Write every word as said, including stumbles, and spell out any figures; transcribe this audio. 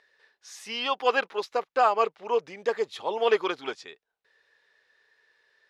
CEO পদের প্রস্তাবটা আমার পুরো দিনটাকে ঝলমলে করে তুলেছে।